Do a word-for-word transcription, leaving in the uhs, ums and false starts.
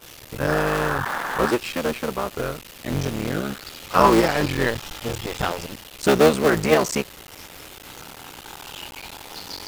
Uh, was it shit? I should have bought that. Engineer? Oh, yeah, Engineer. fifty thousand. So those were D L C